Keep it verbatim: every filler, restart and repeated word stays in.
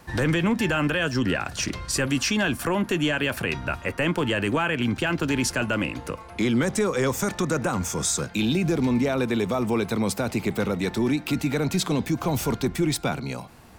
Benvenuti da Andrea Giuliacci. Si avvicina il fronte di aria fredda. È tempo di adeguare l'impianto di riscaldamento. Il meteo è offerto da Danfoss, il leader mondiale delle valvole termostatiche per radiatori che ti garantiscono più comfort e più risparmio.